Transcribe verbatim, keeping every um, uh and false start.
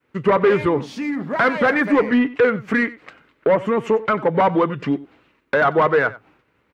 tutu abezo empani to bi emfiri osoro so enkobo abo abitu e abo abeya